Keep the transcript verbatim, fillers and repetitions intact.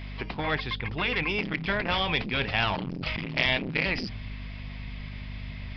The course is complete and he's returned home in good health. And this